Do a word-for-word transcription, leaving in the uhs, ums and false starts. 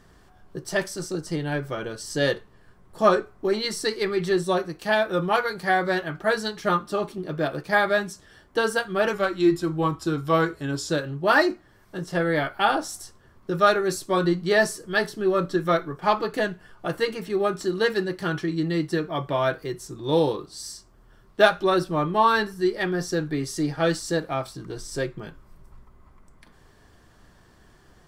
The Texas Latino voter said, quote, when you see images like the, car the migrant caravan and President Trump talking about the caravans, does that motivate you to want to vote in a certain way? Ontario asked. The voter responded, yes, it makes me want to vote Republican. I think if you want to live in the country, you need to abide its laws. That blows my mind, the M S N B C host said after the segment.